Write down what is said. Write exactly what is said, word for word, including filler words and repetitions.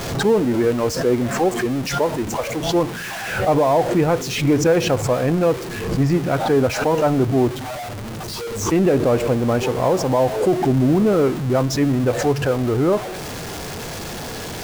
Strukturen, die wir in Ostbelgien vorfinden, Sportinfrastrukturen, aber auch, wie hat sich die Gesellschaft verändert, wie sieht aktuell das Sportangebot in der deutschsprachigen Gemeinschaft aus, aber auch pro Kommune, wir haben es eben in der Vorstellung gehört.